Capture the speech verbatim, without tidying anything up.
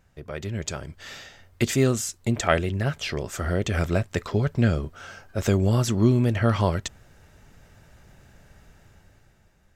By dinner time, it feels entirely natural for her to have let the court know that there was room in her heart